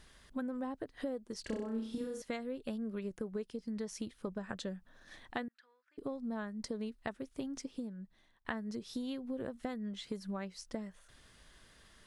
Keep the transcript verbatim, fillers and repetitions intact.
When the rabbit heard the story, he was very angry at the wicked and deceitful badger, and told the old man to leave everything to him, and he would avenge his wife's death.